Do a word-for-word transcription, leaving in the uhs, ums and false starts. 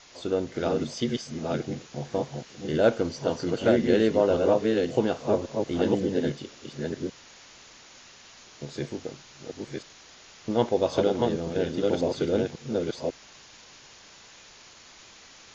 se donne que la reine aussi vite, par exemple, enfin. Et là, comme c'était un peu moche, il est allé voir la Warvé la première fois, et il a mis une pénalité. Donc c'est fou, quand même. On a bouffé. Non, pour Barcelone, il y avait un pénalité pour Barcelone. Là, je serai.